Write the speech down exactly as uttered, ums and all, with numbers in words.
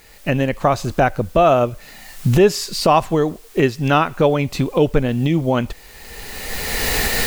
and then it crosses back above, this software is not going to open a new one.